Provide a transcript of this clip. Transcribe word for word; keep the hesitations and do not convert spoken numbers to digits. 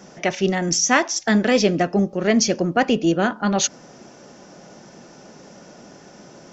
que finançats en règim de concurrència competitiva en els